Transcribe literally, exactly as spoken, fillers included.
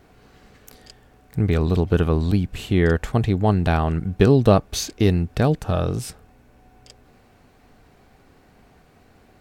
Gonna be a little bit of a leap here. twenty-one down. Build-ups in deltas.